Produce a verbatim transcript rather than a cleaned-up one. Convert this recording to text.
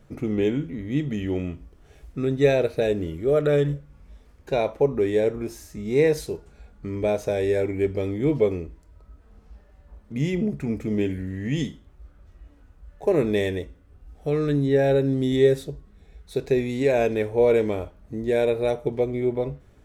tumel wiɓe yum no jarata ni yoɗani ka poɗɗo yarude yeeso mbasa yarude bang yo bang ɓi mutumtumel wi kono nene holno jaranmi yeeso so tawi an e hoorema jarata ko bang yo bang